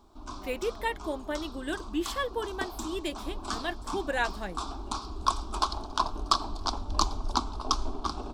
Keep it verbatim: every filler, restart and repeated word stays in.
Credit card কোম্পানিগুলোর বিশাল পরিমাণ ফি দেখে আমার খুব রাগ হয়।